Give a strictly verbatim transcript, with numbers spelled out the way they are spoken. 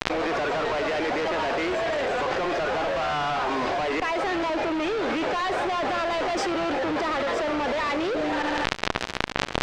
मोदी सरकार पाहिजे आणि देशासाठी भक्कम सरकार पाहिजे. काय सांगाल तुम्ही, विकास झालाय का शिरूर तुमच्या हडपसरमध्ये आणि